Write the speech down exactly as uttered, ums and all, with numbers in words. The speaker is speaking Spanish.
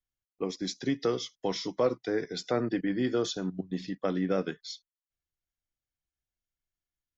Los distritos, por su parte, están divididos en municipalidades.